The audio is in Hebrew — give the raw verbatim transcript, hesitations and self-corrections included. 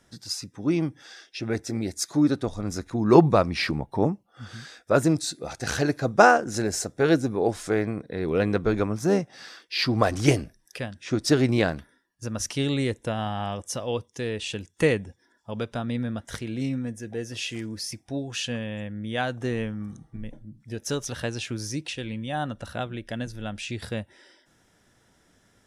את הסיפורים שבעצם יצקו את התוכן הזה, כי הוא לא בא משום מקום, mm-hmm. ואז החלק הבא זה לספר את זה באופן, אולי נדבר גם על זה, שהוא מעניין, כן. שהוא יוצר עניין. זה מזכיר לי את ההרצאות של טד, הרבה פעמים הם מתחילים את זה באיזשהו סיפור שמיד יוצר אצלך איזשהו זיק של עניין, אתה חייב להיכנס ולהמשיך